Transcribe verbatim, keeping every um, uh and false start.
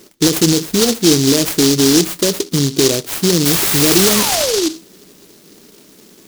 Las energías de enlace de estas interacciones varían